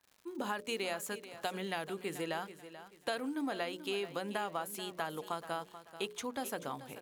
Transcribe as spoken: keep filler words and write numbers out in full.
بھارتی ریاست تمل ناڈو کے ضلع تروونملائی کے وندا واسی تعلقہ کا ایک چھوٹا سا گاؤں ہے